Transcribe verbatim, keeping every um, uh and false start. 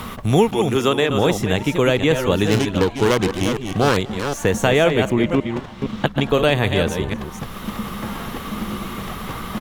মোৰ বন্ধুজনে মই চিনাকি কৰাই দিয়া ছোৱালীজনীক লগ কৰা দেখি মই চেচায়াৰ মেকুৰীটোৰ আত্মিকতাই হাঁহি আছো।